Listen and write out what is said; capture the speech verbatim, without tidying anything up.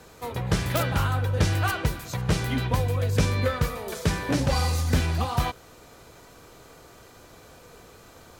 Come out of the cupboards, you boys and girls. Wall Street call.